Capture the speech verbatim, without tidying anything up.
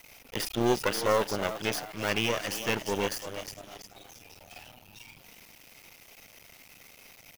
Estuvo casado con la actriz María Esther Podestá.